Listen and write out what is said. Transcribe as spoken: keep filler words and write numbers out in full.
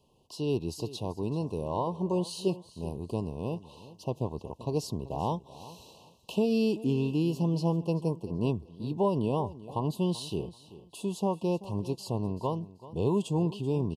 리서치하고 있는데요. 한 번씩 네, 의견을 살펴보도록 하겠습니다. 케이 일이삼삼 땡땡땡님, 이 번이요. 광순씨, 추석에 당직 서는 건 매우 좋은 기회입니다.